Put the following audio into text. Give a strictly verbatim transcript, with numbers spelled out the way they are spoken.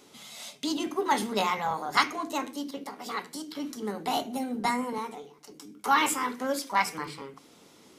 Puis du coup, moi, je voulais alors raconter un petit truc. J'ai un petit truc qui m'embête dans le bain, là. Un truc qui coince un peu, c'est quoi ce machin?